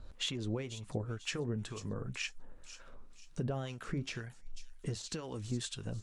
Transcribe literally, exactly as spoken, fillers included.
She is waiting for her children to emerge. The dying creature is still of use to them.